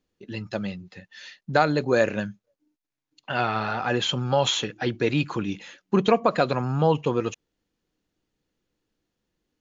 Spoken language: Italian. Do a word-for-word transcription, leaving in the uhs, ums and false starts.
lentamente, dalle guerre uh, alle sommosse, ai pericoli, purtroppo accadono molto velocemente.